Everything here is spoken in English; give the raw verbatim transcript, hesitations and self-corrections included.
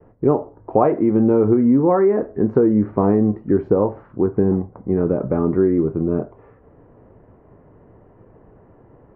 you don't quite even know who you are yet, and so you find yourself within, you know, that boundary, within that